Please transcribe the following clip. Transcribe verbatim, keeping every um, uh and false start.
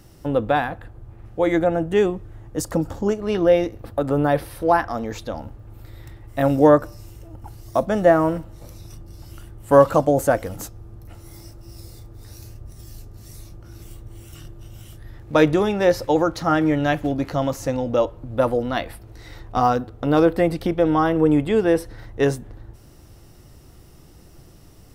on the back, what you're going to do is completely lay the knife flat on your stone and work up and down for a couple of seconds. By doing this over time, your knife will become a single be bevel knife. Uh, another thing to keep in mind when you do this is